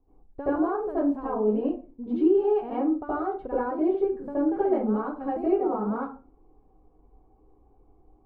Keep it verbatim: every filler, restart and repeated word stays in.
તમામ સંસ્થાઓને જીએએમ પાંચ પ્રાદેશિક સંકલનમાં ખસેડવામાં